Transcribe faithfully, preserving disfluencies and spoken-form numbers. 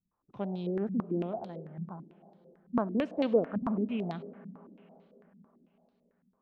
คนนี้รู้สึกเยอะ อะไรอย่างเงี้ยค่ะ เหมือนด้วยฟีลเวิร์ดเขาทำได้ดีนะ